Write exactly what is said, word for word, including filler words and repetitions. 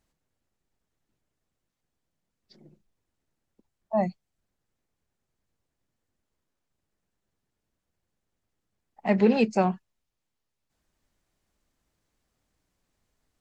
É, é bonito.